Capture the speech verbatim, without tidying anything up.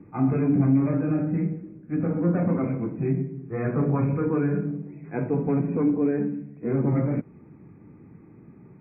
আন্তরিক ধন্যবাদ জানাচ্ছি, কৃতজ্ঞতা প্রকাশ করছি যে এত কষ্ট করে এত পরিশ্রম করে এরকম একটা